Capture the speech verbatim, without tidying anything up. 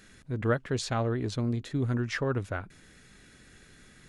The director's salary is only two hundred short of that.